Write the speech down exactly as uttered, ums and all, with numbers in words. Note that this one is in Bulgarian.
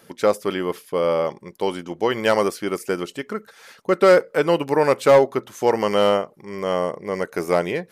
участвали в а, този двубой, няма да свират следващия кръг, което е едно добро начало като форма на, на, на наказание.